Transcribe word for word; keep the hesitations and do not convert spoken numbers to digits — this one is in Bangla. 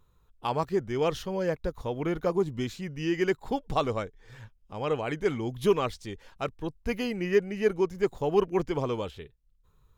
আমাকে দেওয়ার সময় একটা খবরের কাগজ বেশি দিয়ে গেলে খুব ভালো হয়। আমার বাড়িতে লোকজন আসছে, আর প্রত্যেকেই নিজের নিজের গতিতে খবর পড়তে ভালোবাসে।